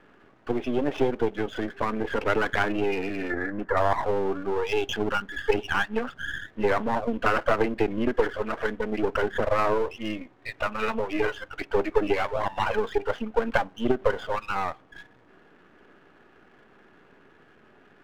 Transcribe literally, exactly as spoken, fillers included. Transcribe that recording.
Porque si bien es cierto, yo soy fan de cerrar la calle, mi trabajo lo he hecho durante seis años, llegamos a juntar hasta veinte mil personas frente a mi local cerrado y estando en la movida del centro histórico llegamos a más de doscientas cincuenta mil personas